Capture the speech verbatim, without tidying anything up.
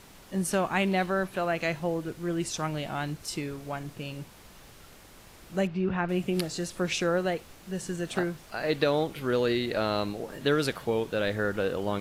And so I never feel like I hold really strongly on to one thing. Like, do you have anything that's just for sure, like, this is a truth? I don't really. Um, there was a quote that I heard a long